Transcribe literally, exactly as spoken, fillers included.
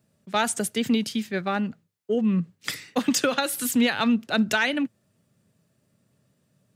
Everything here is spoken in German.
war es das definitiv. Wir waren oben und du hast es mir am, an deinem